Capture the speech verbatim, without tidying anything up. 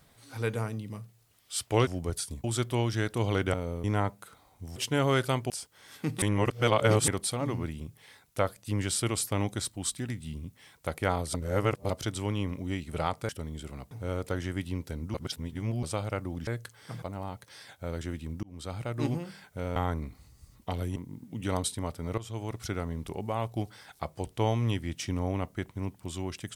hledáníma. Spolek vůbec ní. Pouze to, že je to hledá. Jinak vůčného je tam pouze. Ten Morpel a Eos je docela dobrý. Tak tím, že se dostanu ke spoustě lidí, tak já znever a předzvoním u jejich vrátek, to není zrovna. E, takže vidím ten dům, dům zahradu, děk, panelák, e, takže vidím dům, zahradu, mm-hmm. e, ale udělám s nima ten rozhovor, předám jim tu obálku a potom mě většinou na pět minut pozvou ještě k